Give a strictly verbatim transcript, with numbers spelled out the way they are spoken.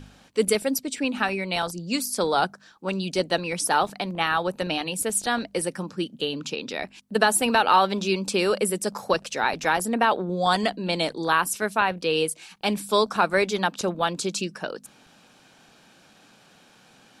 The difference between how your nails used to look when you did them yourself and now with the Mani system is a complete game changer. The best thing about Olive and June too is it's a quick dry. Dries in about one minute, lasts for five days, and full coverage in up to one to two coats.